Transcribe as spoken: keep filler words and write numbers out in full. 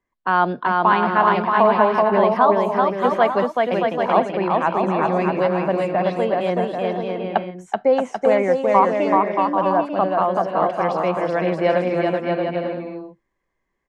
Um, I find having a co-host really helps, helps just like with like anything else where you have someone you're doing it with, but especially in, in, in a space where you're talking, whether that's Clubhouse or Twitter Spaces or any of the other